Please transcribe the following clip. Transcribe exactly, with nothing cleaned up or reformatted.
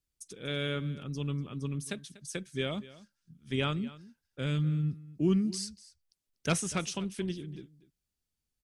ähm, an so einem, an so einem Set, Set wär, wären. Ähm, und das ist halt schon, finde ich,